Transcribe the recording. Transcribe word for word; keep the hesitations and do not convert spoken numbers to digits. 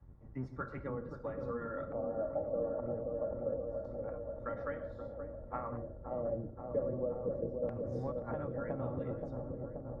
These particular displays are uh, also uh, refresh rate. Um, um, what kind of